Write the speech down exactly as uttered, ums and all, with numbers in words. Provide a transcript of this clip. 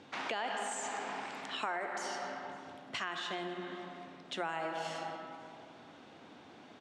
Guts, heart, passion, drive.